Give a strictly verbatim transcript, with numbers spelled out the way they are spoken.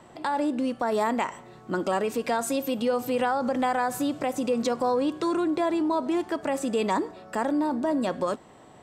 Ari Dwi Payana mengklarifikasi video viral bernarasi Presiden Jokowi turun dari mobil kepresidenan karena bannya bot.